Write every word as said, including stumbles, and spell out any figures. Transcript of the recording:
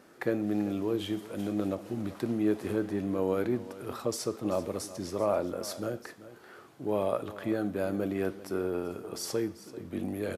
كان من الواجب أننا نقوم بتنمية هذه الموارد خاصة عبر استزراع الأسماك والقيام بعملية الصيد بالمياه